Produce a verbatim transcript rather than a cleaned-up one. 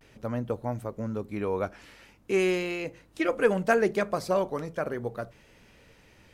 Departamento Juan Facundo Quiroga. Eh, quiero preguntarle qué ha pasado con esta revocatoria.